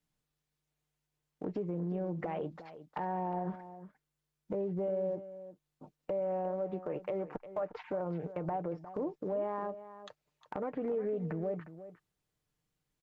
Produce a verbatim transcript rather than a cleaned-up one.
which is a new guide. Uh, there's a, uh, what do you call it, a report from a Bible school where I'll not really read word